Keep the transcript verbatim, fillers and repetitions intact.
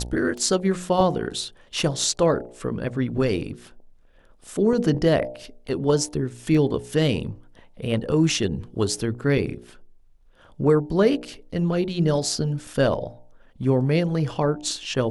spirits of your fathers shall start from every wave. For the deck it was their field of fame, and ocean was their grave. Where Blake and mighty Nelson fell, your manly hearts shall